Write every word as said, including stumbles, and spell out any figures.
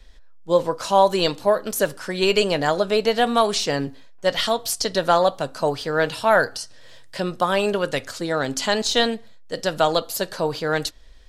We'll recall the importance of creating an elevated emotion that helps to develop a coherent heart, combined with a clear intention that develops a coherent